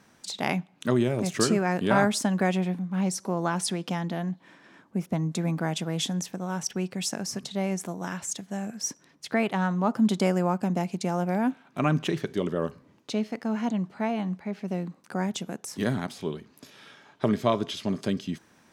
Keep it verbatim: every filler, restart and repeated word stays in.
today. Oh, yeah, that's true. Two, uh, yeah. Our son graduated from high school last weekend, and we've been doing graduations for the last week or so. So today is the last of those. It's great. Um, welcome to Daily Walk. I'm Becky De Oliveira. And I'm Japhet De Oliveira. Japhet, go ahead and pray and pray for the graduates. Yeah, absolutely. Heavenly Father, just want to thank you